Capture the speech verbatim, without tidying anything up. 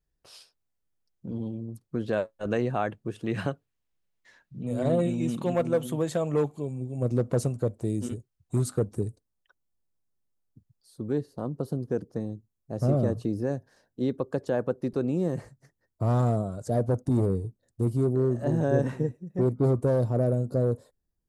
हम्म, कुछ ज्यादा ही हार्ड पूछ लिया। हाँ, इसको मतलब हम्म, सुबह शाम लोग मतलब पसंद करते हैं, हम्म, इसे यूज करते हैं। सुबह शाम पसंद करते हैं? ऐसी क्या हाँ चीज है? ये पक्का चाय पत्ती तो नहीं है? हाँ, चाय पत्ती है। देखिए वो जो जो पेड़ पे होता है हरा रंग का,